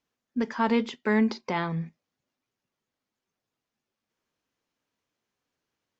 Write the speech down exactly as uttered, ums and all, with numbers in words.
The cottage burned down.